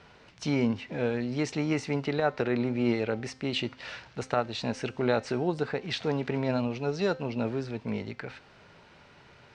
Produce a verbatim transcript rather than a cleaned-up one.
тень. Если есть вентилятор или веер, обеспечить достаточную циркуляцию воздуха. И что непременно нужно сделать, нужно вызвать медиков.